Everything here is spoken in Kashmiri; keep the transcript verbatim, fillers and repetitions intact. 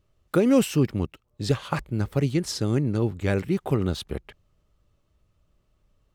کٔمۍ اوس سوچمت ز ہتھَ نفر ین سٲنۍ نٔو گیلری کھلنس پیٹھ؟